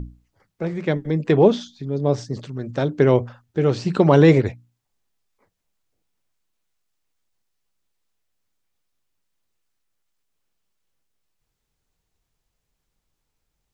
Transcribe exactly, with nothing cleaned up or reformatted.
prácticamente voz, si no es más instrumental, pero, pero sí como alegre.